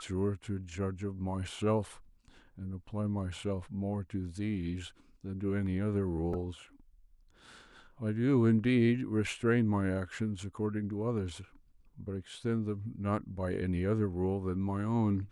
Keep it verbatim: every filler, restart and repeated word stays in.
were to judge of myself and apply myself more to these than to any other rules. I do indeed restrain my actions according to others, but extend them not by any other rule than my own.